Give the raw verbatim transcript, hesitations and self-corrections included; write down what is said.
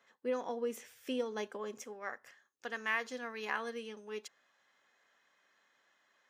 We don't always feel like going to work. But imagine a reality in which